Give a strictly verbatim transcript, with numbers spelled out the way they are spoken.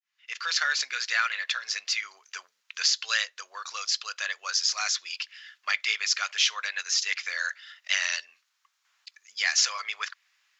if Chris Carson goes down and it turns into the the split, the workload split that it was this last week, Mike Davis got the short end of the stick there. And yeah, so I mean, with